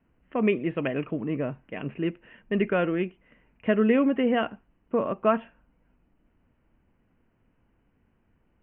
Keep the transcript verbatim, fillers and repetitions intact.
formentlig som alle kronikere gerne slippe, men det gør du ikke. Kan du leve med det her på og godt?